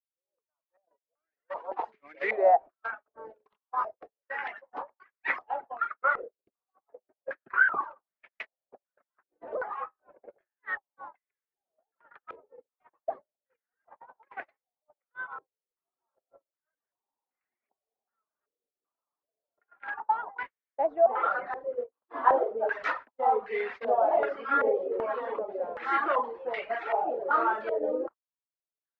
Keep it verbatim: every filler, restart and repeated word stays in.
Don't do that. That's yours.